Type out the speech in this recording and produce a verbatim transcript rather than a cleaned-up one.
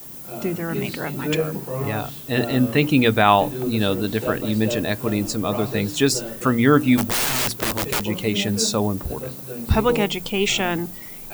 through the remainder of my term. Yeah, and, and thinking about, you know, the different, you mentioned equity and some other things, just from your view, why is public education so important? Public education